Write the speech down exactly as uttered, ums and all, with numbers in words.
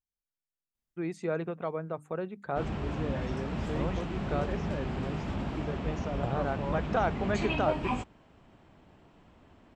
Tudo isso, e olha que eu trabalho ainda fora de casa. Pois é, aí eu não sei Oxe, quanto casa. É sério, mas se quiser pensar lá pra Caraca, fora, mas tá, como é que tá?